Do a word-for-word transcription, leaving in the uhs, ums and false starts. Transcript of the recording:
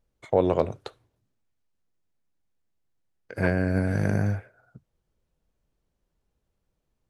صح ولا غلط؟ آه